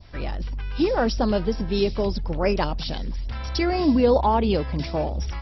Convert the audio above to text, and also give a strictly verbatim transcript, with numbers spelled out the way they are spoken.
areas. Here are some of this vehicle's great options: steering wheel audio controls,